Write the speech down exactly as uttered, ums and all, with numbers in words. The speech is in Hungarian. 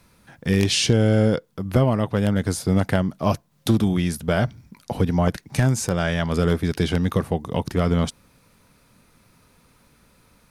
És be vannak, vagy emlékeztető nekem a Todoist-be, hogy majd canceleljem az előfizetés, hogy mikor fog aktiválni most.